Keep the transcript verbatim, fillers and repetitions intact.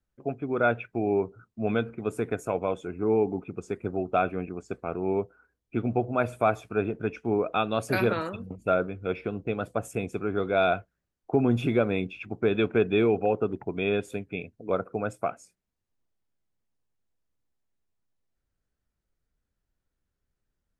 configurar, tipo, o momento que você quer salvar o seu jogo, que você quer voltar de onde você parou. Fica um pouco mais fácil pra, gente- pra tipo, a nossa Aham. geração, sabe? Eu acho que eu não tenho mais paciência pra jogar como antigamente. Tipo, perdeu, perdeu, volta do começo, enfim. Agora ficou mais fácil.